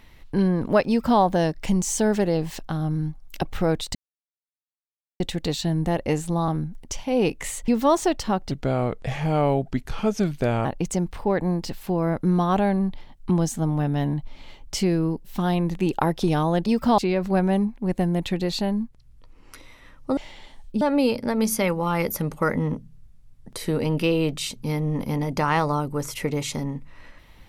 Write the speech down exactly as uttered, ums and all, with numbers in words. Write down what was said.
mm, what you call the conservative um, approach to the tradition that Islam takes. You've also talked about how, because of that, it's important for modern Muslim women to find the archaeology you call of women within the tradition. Well, let me let me say why it's important to engage in, in a dialogue with tradition.